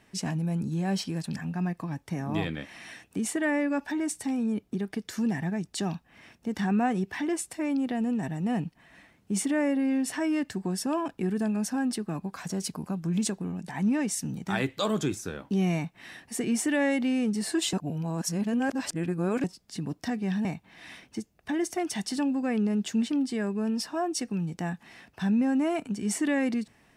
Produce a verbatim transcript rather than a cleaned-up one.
그렇지 않으면 이해하시기가 좀 난감할 것 같아요. 네네. 이스라엘과 팔레스타인이 이렇게 두 나라가 있죠. 근데 다만 이 팔레스타인이라는 나라는 이스라엘을 사이에 두고서 요르단강 서안지구하고 가자지구가 물리적으로 나뉘어 있습니다. 아예 떨어져 있어요. 예. 그래서 이스라엘이 이제 수시하고 뭐를 하지 못하게 하네. 이제 팔레스타인 자치정부가 있는 중심 지역은 서안지구입니다. 반면에 이제 이스라엘이